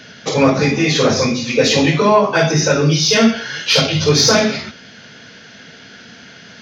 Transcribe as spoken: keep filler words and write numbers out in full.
On a traité sur la sanctification du corps, un Thessaloniciens, chapitre cinq,